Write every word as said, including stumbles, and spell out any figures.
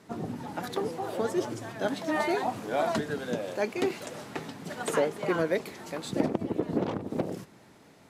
Achtung, Vorsicht, darf ich gleich hier? Ja, bitte, bitte. Danke. So, geh mal weg, ganz schnell.